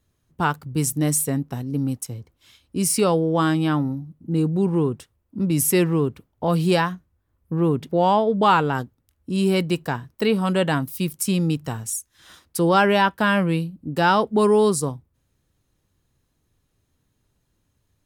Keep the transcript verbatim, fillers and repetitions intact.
Park Business Center Limited, isi ọwụwa anyanwụ Negbu Road, Mbaise Road, Ohia Road. Kwụọ ụgbọala ihe dịka three hundred fifty meters, tụgharịa aka nri gaa okporo ụzọ